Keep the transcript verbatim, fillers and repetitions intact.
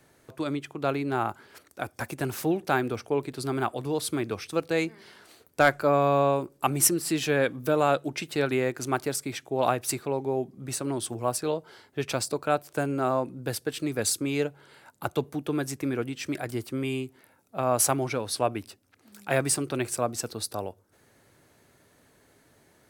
Tú Emičku dali na taký ten full time do škôlky, to znamená od ôsmej do štvrtej. Tak a myslím si, že veľa učiteľiek z materských škôl aj psychológov by so mnou súhlasilo, že častokrát ten bezpečný vesmír a to puto medzi tými rodičmi a deťmi sa môže oslabiť. A ja by som to nechcela, aby sa to stalo.